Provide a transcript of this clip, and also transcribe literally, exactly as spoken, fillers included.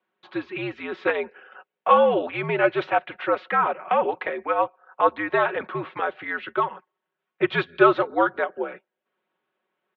as easy as saying, oh, you mean I just have to trust God? Oh, okay, well, I'll do that, and poof, my fears are gone. It just doesn't work that way.